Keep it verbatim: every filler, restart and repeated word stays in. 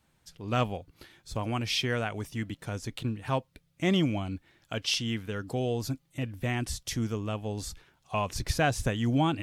level. So I want to share that with you because it can help anyone achieve their goals and advance to the levels of success that you want